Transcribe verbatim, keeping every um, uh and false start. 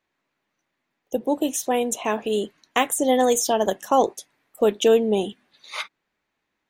The book explains how he "accidentally started a cult" called Join Me.